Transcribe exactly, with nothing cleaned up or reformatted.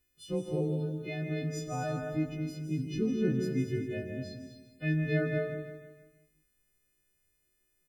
So-called Android five features in children's video games, and their